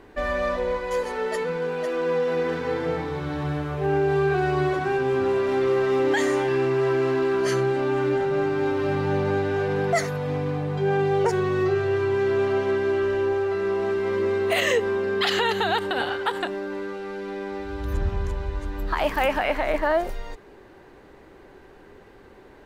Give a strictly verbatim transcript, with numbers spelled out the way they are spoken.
हाय हाय हाय हाय हाय